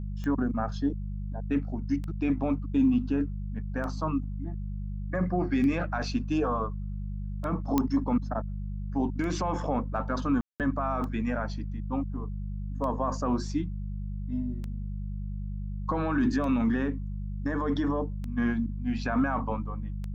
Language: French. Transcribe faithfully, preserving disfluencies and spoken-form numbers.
sur le marché. Il y a des produits, tout est bon, tout est nickel, mais personne, même pour venir acheter euh, un produit comme ça, pour deux cents francs, la personne ne veut même pas venir acheter. Donc, euh, il faut avoir ça aussi. Et comme on le dit en anglais, never give up, ne, ne jamais abandonner.